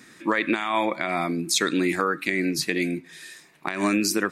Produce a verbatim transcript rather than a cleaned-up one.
Right now, um, certainly hurricanes hitting islands that are